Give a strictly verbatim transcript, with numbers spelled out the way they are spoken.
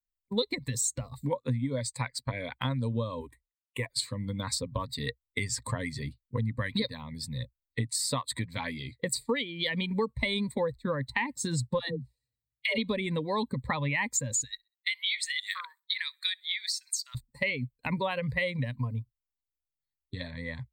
Look at this stuff. What the U S taxpayer and the world gets from the NASA budget is crazy when you break yep. it down, isn't it? It's such good value. It's free. I mean, we're paying for it through our taxes, but anybody in the world could probably access it and use it for, you know, good use and stuff. Hey, I'm glad I'm paying that money. Yeah, yeah.